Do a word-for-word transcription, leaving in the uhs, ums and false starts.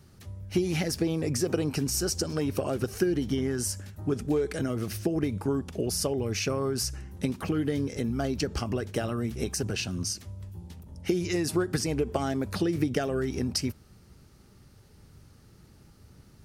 He has been exhibiting consistently for over thirty years, with work in over forty group or solo shows, including in major public gallery exhibitions. He is represented by McLeavy Gallery in Te